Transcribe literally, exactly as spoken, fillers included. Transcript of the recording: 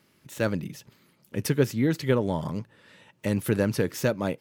seventies. It took us years to get along and for them to accept my